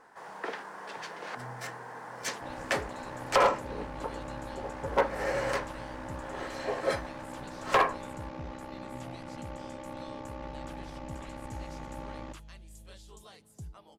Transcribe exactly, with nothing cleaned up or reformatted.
I need special lights. I'm a